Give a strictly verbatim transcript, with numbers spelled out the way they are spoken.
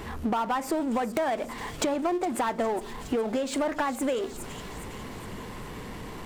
Babaso Waddar, Jaywant Jadhav, Yogeshwar Kajwe,